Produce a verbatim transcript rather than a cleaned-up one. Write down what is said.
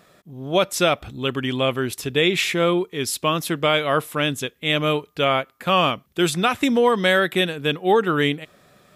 What's up, Liberty lovers? Today's show is sponsored by our friends at ammo dot com. There's nothing more American than ordering